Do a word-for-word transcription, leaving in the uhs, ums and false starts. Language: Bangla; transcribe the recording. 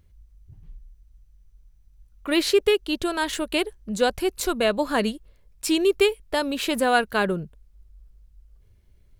কৃষিতে কীটনাশকের যথেচ্ছ ব্যবহারই চিনিতে তা মিশে যাওয়ার কারণ।